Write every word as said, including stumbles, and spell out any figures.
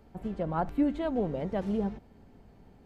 जमात future movement अगली